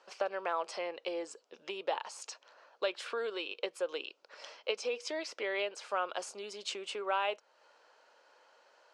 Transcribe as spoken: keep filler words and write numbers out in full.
Thunder Mountain is the best. Like, truly, it's elite. It takes your experience from a snoozy choo-choo ride